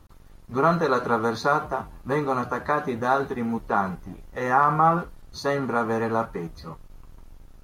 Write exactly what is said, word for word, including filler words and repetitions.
Durante la traversata vengono attaccati da altri mutanti e Amal sembra avere la peggio.